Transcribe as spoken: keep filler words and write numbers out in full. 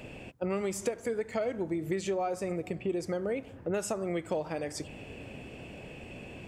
And when we step through the code, we'll be visualizing the computer's memory, and that's something we call hand execution.